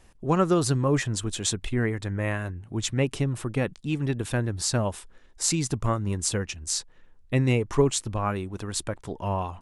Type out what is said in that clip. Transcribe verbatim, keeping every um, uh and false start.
One of those emotions which are superior to man, which make him forget even to defend himself, seized upon the insurgents, and they approached the body with a respectful awe.